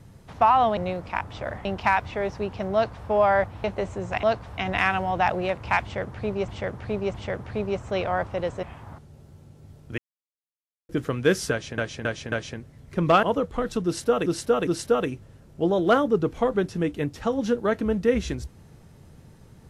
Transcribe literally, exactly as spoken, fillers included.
Following new capture. In captures, we can look for if this is a look an animal that we have captured previous, previous, previously, or if it is a from this session, session, session, session, combine other parts of the study. The study, the study will allow the department to make intelligent recommendations